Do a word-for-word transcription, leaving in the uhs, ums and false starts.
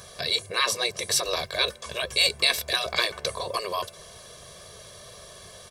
है राजनैतिक सल्लाहकार र ए एफ एल आयुक्तको अनुभव।